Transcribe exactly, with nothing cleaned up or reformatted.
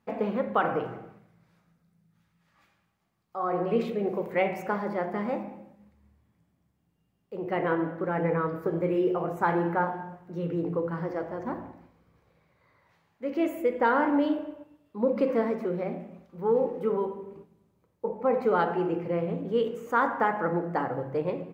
कहते हैं पर्दे, और इंग्लिश में इनको फ्रेट्स कहा जाता है। इनका नाम, पुराना नाम सुंदरी और सारिका, ये भी इनको कहा जाता था। देखिए, सितार में मुख्यतः जो है वो जो ऊपर जो आप ये दिख रहे हैं, ये सात तार प्रमुख तार होते हैं।